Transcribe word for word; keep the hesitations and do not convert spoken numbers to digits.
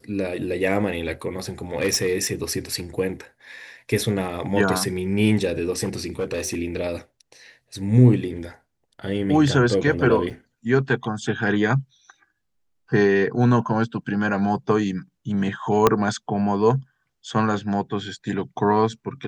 la, la llaman y la conocen como S S doscientos cincuenta, que es una moto Ya. semi ninja de doscientos cincuenta de cilindrada. Es muy linda. A mí me Uy, ¿sabes encantó qué? cuando la Pero vi. yo te aconsejaría que uno, como es tu primera moto y, y mejor, más cómodo, son las motos estilo cross, porque